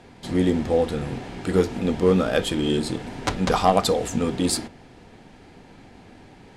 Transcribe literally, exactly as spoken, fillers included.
It's really important because the burner actually is in the heart of you know this